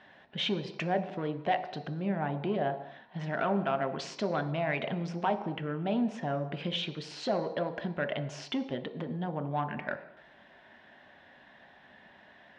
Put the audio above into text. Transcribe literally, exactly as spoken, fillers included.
But she was dreadfully vexed at the mere idea, as her own daughter was still unmarried, and was likely to remain so, because she was so ill-tempered and stupid that no one wanted her.